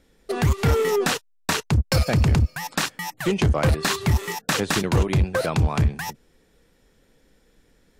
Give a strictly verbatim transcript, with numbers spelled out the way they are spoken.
Thank you. Gingivitis has been eroding the gum line.